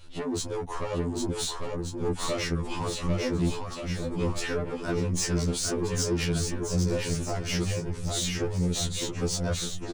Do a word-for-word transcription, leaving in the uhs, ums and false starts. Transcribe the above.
Here was no crowds, no crowds, no pressure of hot humanity, no terrible evidences of civilization, and manufactured, strictness, purpose,